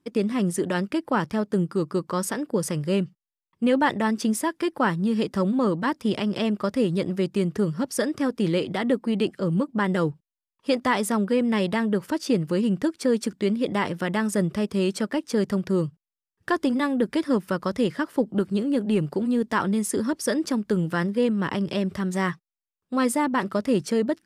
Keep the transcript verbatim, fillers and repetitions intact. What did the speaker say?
tiến hành dự đoán kết quả theo từng cửa cược có sẵn của sảnh game. Nếu bạn đoán chính xác kết quả như hệ thống mở bát thì anh em có thể nhận về tiền thưởng hấp dẫn theo tỷ lệ đã được quy định ở mức ban đầu. Hiện tại dòng game này đang được phát triển với hình thức chơi trực tuyến hiện đại và đang dần thay thế cho cách chơi thông thường. Các tính năng được kết hợp và có thể khắc phục được những nhược điểm cũng như tạo nên sự hấp dẫn trong từng ván game mà anh em tham gia. Ngoài ra bạn có thể chơi bất